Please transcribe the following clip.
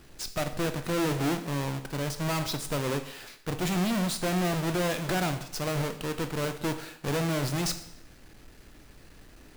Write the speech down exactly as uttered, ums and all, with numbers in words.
Sparty a také logu, které jsme vám představili, protože mým hostem bude garant celého tohoto projektu, jeden z nejskutečnějších